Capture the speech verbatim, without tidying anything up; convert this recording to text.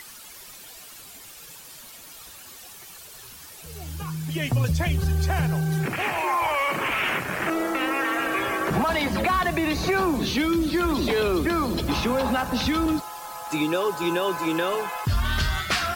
Be able to change the channel. Money's gotta be the shoes. Shoes, shoes, shoes. You sure it's not the shoes? Do you know? Do you know? Do you know?